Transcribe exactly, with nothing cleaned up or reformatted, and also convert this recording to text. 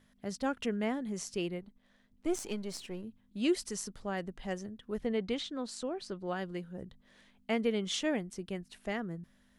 As Doctor Mann has stated, this industry used to supply the peasant with an additional source of livelihood and an insurance against famine.